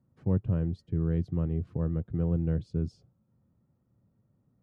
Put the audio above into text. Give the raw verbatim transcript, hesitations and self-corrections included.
four times to raise money for Macmillan nurses.